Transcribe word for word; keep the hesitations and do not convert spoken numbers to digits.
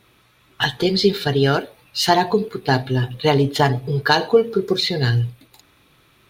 El temps inferior serà computable realitzant un càlcul proporcional.